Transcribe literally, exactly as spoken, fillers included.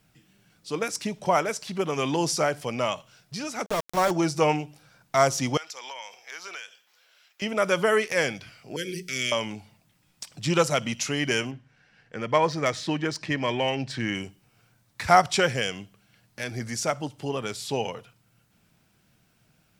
So let's keep quiet. Let's keep it on the low side for now. Jesus had to apply wisdom as he went along, isn't it? Even at the very end, when um, Judas had betrayed him, and the Bible says that soldiers came along to capture him, and his disciples pulled out a sword.